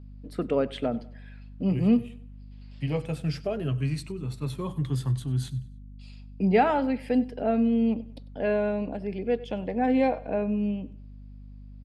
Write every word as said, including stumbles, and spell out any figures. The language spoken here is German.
zu Deutschland. Mhm. Wie läuft das in Spanien ab? Wie siehst du das? Das wäre auch interessant zu wissen. Ja, also ich finde, ähm, ähm, also ich lebe jetzt schon länger hier. Ähm,